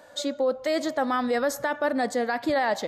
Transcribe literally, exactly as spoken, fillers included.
પોતે જ તમામ વ્યવસ્થા પર નજર રાખી રહ્યા છે।